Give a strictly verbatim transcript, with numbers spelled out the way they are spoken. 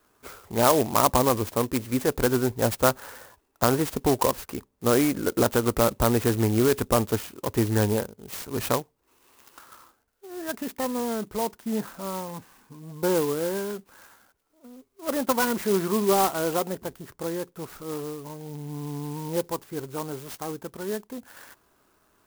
miał, ma pana zastąpić wiceprezydent miasta Andrzej Stypułkowski. No i dlaczego ta, plany się zmieniły? Czy pan coś o tej zmianie słyszał? Jakieś tam plotki były. Orientowałem się u źródła, żadnych takich projektów nie potwierdzone zostały te projekty.